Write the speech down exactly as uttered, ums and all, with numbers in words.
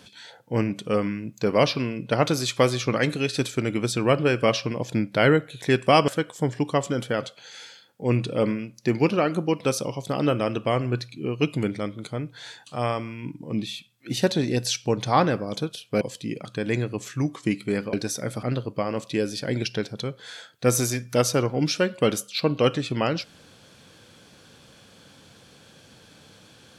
Und ähm, der war schon, der hatte sich quasi schon eingerichtet für eine gewisse Runway, war schon auf den Direct geklärt, war aber vom Flughafen entfernt. Und ähm, dem wurde da angeboten, dass er auch auf einer anderen Landebahn mit äh, Rückenwind landen kann. Ähm, und ich, ich hätte jetzt spontan erwartet, weil auf die, ach, der längere Flugweg wäre, weil das einfach andere Bahn, auf die er sich eingestellt hatte, dass er, dass er noch umschwenkt, weil das schon deutliche Meilen.